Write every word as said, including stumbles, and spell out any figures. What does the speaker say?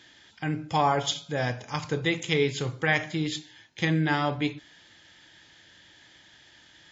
and parts that after decades of practice can now be